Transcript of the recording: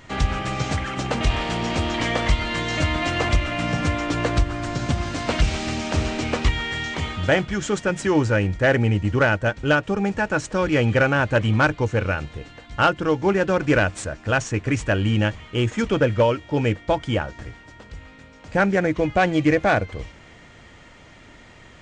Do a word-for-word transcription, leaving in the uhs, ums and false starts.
Ben più sostanziosa in termini di durata, la tormentata storia ingranata di Marco Ferrante, altro goleador di razza, classe cristallina e fiuto del gol come pochi altri. Cambiano i compagni di reparto.